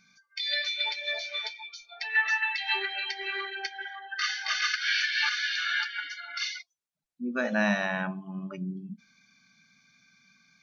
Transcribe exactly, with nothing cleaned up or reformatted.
Như vậy là mình